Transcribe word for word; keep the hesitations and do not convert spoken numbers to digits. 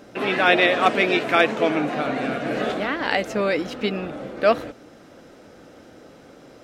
In eine Abhängigkeit kommen kann. Ja, ja, also ich bin doch